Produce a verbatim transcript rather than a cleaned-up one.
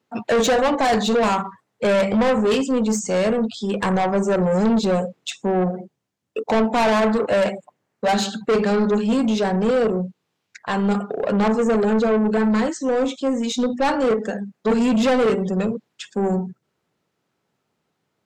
Eu tinha vontade de ir lá. É, uma vez me disseram que a Nova Zelândia, tipo, comparado, é, eu acho que pegando do Rio de Janeiro, a, no, a Nova Zelândia é o lugar mais longe que existe no planeta, do Rio de Janeiro, entendeu? Tipo,